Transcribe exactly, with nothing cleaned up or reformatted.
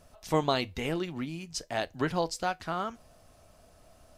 for my daily reads at ritholtz dot com,